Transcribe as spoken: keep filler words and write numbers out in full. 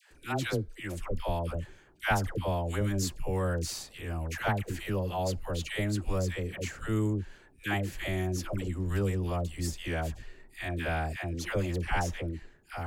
not just you know, football, but basketball, women's sports, you know, track and field, all sports. James was a, a true Knight fan, somebody who really loved U C F, and uh, and certainly his passing